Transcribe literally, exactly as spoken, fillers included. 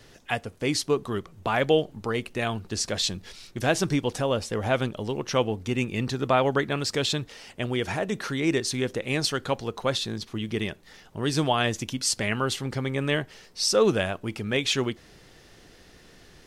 at the Facebook group, Bible Breakdown Discussion. We've had some people tell us they were having a little trouble getting into the Bible Breakdown Discussion, and we have had to create it so you have to answer a couple of questions before you get in. The reason why is to keep spammers from coming in there so that we can make sure we